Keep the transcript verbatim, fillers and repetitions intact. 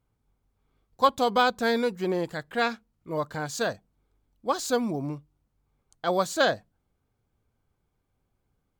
Kɔtɔ baatan no dwenee kakra na ɔkaa sɛ, "W'asɛm wɔ mu. Ɛwɔ sɛ